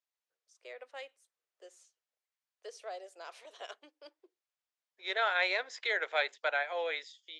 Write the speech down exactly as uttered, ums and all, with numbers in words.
scared of heights, this this ride is not for them. You know, I am scared of heights, but I always